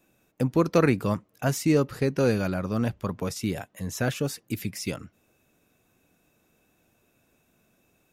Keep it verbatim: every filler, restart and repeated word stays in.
En Puerto Rico ha sido objeto de galardones por poesía, ensayos y ficción.